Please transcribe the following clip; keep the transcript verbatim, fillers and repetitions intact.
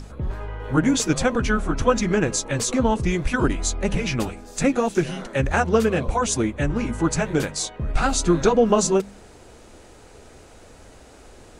Reduce the temperature for twenty minutes and skim off the impurities occasionally. Take off the heat and add lemon and parsley and leave for ten minutes. Pass through double muslin.